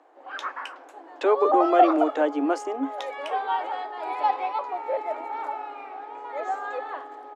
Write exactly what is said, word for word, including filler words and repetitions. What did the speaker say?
Togo ɗo mari motaji masin.